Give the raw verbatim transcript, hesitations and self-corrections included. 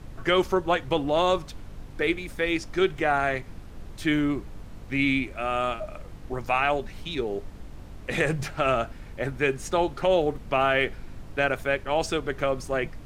go from like beloved babyface good guy to the uh, reviled heel, and uh, and then Stone Cold by that effect also becomes like